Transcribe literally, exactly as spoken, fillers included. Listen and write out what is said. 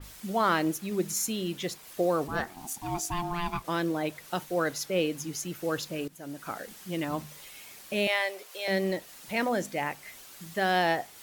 wands, you would see just four wands in the same way that on like a four of spades, you see four spades on the card, you know? And in Pamela's deck, the